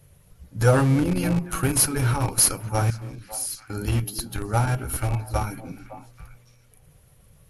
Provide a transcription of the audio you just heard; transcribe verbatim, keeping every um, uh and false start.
The Armenian princely house of Vyvins believed to derive from Vyvn.